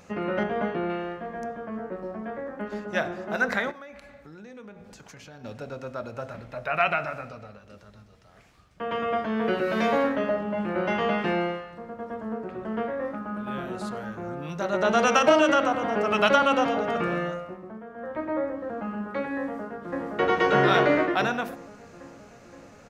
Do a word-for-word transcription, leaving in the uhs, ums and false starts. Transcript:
Yeah, and then can you make a little bit crescendo? Da da da da da da da da da da da da da da da da da. Yeah, sorry. Da da da da da da da da da da da da da da. And then the